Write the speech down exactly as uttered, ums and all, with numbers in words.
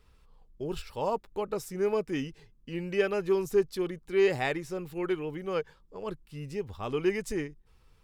ওঁর সবকটা সিনেমাতেই ইন্ডিয়ানা জোন্সের চরিত্রে হ্যারিসন ফোর্ডের অভিনয় আমার কী যে ভালো লেগেছে!